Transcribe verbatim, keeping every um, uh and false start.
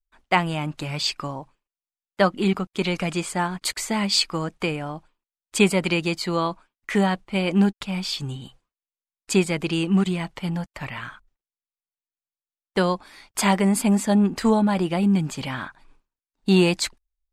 땅에 앉게 하시고 떡 일곱 개를 가지사 축사하시고 떼어 제자들에게 주어 그 앞에 놓게 하시니 제자들이 무리 앞에 놓더라. 또 작은 생선 두어 마리가 있는지라 이에 축